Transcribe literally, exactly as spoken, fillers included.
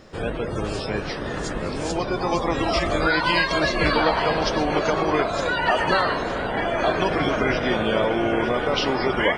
Это ну, вот эта вот разрушительная деятельность привела к тому, что у Накамуры одна, одно предупреждение, а у Наташи уже два.